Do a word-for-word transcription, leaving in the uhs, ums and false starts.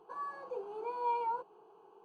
어디래요?